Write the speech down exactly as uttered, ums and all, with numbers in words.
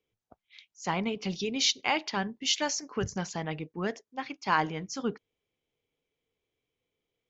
Seine italienischen Eltern beschlossen kurz nach seiner Geburt, nach Italien zurückzukehren.